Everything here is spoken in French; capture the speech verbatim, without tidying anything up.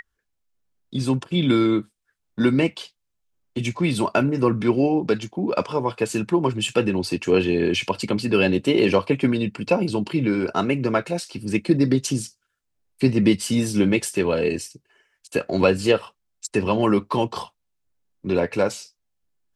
Ils ont pris le, le mec et du coup, ils ont amené dans le bureau. Bah, du coup, après avoir cassé le plomb, moi, je me suis pas dénoncé, tu vois. J'ai- Je suis parti comme si de rien n'était. Et genre, quelques minutes plus tard, ils ont pris le, un mec de ma classe qui faisait que des bêtises. Que des bêtises. Le mec, c'était vrai. C'était, on va dire, c'était vraiment le cancre de la classe.